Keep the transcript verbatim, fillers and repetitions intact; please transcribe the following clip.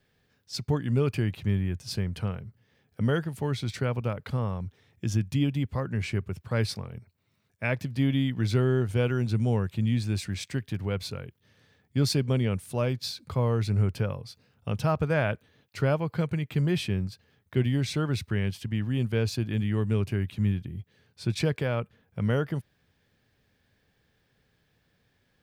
Support your military community at the same time. American Forces Travel dot com is a D O D partnership with Priceline. Active duty, reserve, veterans, and more can use this restricted website. You'll save money on flights, cars, and hotels. On top of that, travel company commissions go to your service branch to be reinvested into your military community. So check out American